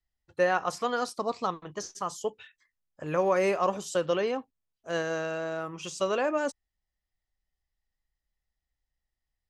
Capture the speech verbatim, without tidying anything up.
بتاع اصلا انا يا اسطى بطلع من تسعة الصبح، اللي هو ايه، اروح الصيدليه. آه مش الصيدليه بقى،